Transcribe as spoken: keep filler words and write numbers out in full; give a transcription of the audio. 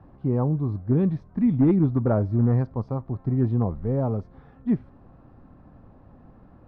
que é um dos grandes trilheiros do Brasil, né? Responsável por trilhas de novelas, de